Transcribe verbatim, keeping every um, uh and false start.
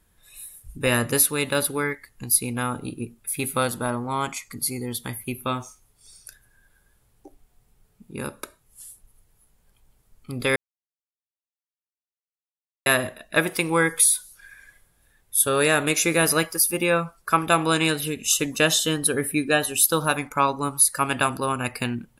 But yeah, this way does work. And see now FIFA is about to launch. You can see there's my FIFA. Yep. There. Yeah, everything works. So yeah, make sure you guys like this video. Comment down below any other suggestions, or if you guys are still having problems, comment down below and I can